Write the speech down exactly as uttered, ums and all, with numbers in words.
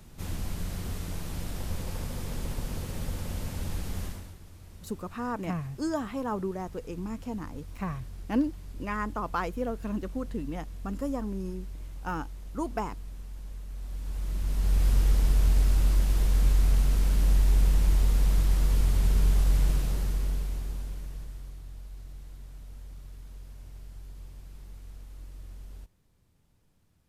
สุขภาพเนี่ยเอื้อให้เราดูแลตัวเองมากแค่ไหนงั้นงานต่อไปที่เรากำลังจะพูดถึงเนี่ยมันก็ยังมีรูปแบบ